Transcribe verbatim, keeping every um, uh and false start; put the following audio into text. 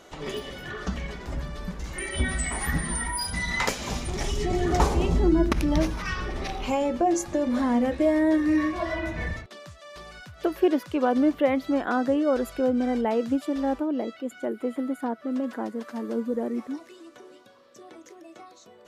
जिंदगी का मतलब है बस तुम्हारा प्यार। तो फिर उसके बाद में फ्रेंड्स में आ गई और उसके बाद मेरा लाइव भी चल रहा था और लाइव के चलते चलते साथ में मैं गाजर का हलवा भी बना रही थी।